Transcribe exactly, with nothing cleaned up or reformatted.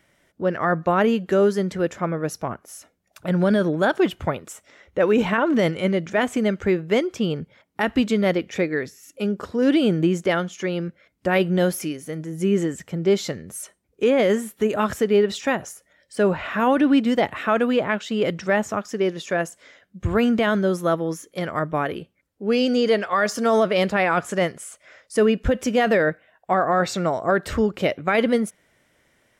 when our body goes into a trauma response. And one of the leverage points that we have then in addressing and preventing epigenetic triggers, including these downstream diagnoses and diseases, conditions, is the oxidative stress. So how do we do that? How do we actually address oxidative stress, bring down those levels in our body? We need an arsenal of antioxidants. So we put together our arsenal, our toolkit, vitamins,